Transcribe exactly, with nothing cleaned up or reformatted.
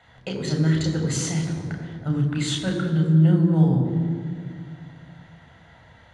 It was a matter that was settled and would be spoken of no more.